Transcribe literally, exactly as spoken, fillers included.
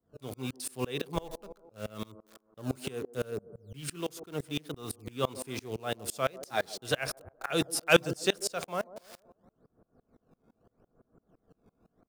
nog niet volledig mogelijk. Um, dan moet je uh, BVLOS kunnen vliegen, dat is Beyond Visual Line of Sight. Nice. Dus echt uit, uit het zicht, zeg maar.